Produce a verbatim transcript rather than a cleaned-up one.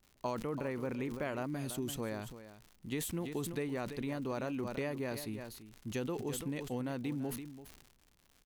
auto driver ਲਈ ਭੈੜਾ ਮਹਿਸੂਸ ਹੋਇਆ, ਜਿਸ ਨੂੰ ਉਸ ਦੇ ਯਾਤਰੀਆਂ ਦੁਆਰਾ ਲੁੱਟਿਆ ਗਿਆ ਸੀ ਜਦੋਂ ਉਸ ਨੇ ਉਹਨਾਂ ਦੀ ਮੁਫਤ